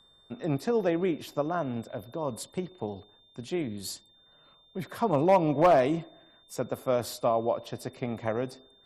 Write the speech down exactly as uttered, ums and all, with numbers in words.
until they reach the land of God's people, the Jews. "We've come a long way," said the first star watcher to King Herod.